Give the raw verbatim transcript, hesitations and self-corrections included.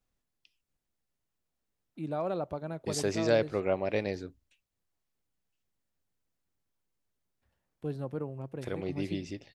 Y la hora la pagan a cuarenta Usted sí sabe dólares. programar en eso, Pues no, pero uno pero aprende, muy ¿cómo así? difícil.